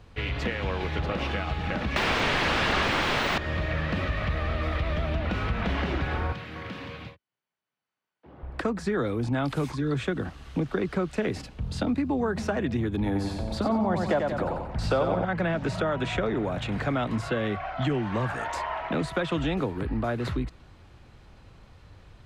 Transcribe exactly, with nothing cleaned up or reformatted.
Taylor with the touchdown catch. Coke Zero is now Coke Zero Sugar, with great Coke taste. Some people were excited to hear the news, some were skeptical. So we're not going to have the star of the show you're watching come out and say, "You'll love it." No special jingle written by this week's